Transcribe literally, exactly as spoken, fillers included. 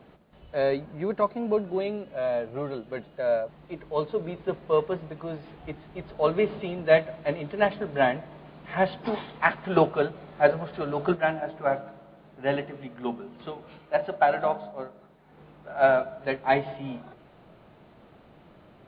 Uh, you were talking about going uh, rural, but uh, it also beats the purpose because it's it's always seen that an international brand has to act local as opposed to a local brand has to act relatively global. So that's a paradox or uh, that I see.